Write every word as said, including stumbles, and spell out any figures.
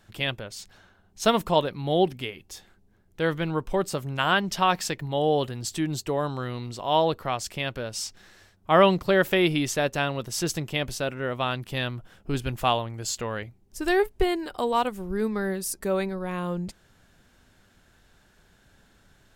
campus. Some have called it Moldgate. There have been reports of non-toxic mold in students' dorm rooms all across campus. Our own Claire Fahey sat down with assistant campus editor Yvonne Kim, who's been following this story. So there have been a lot of rumors going around.